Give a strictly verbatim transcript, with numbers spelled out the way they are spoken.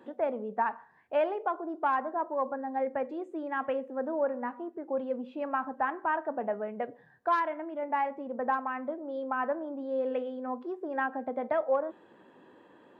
என்று தெரிவித்தார். எல்லை பகுதி பாதுகாப்பு ஒப்பந்தங்கள் பற்றி சீனா பேசுவது ஒரு நகைப்புக்குரிய விஷயமாகத்தான் பார்க்கப்பட வேண்டும். காரணம், இரண்டாயிரத்தி இருபதாம் ஆண்டு மே மாதம் இந்திய எல்லையை நோக்கி சீனா கிட்டத்தட்ட ஒரு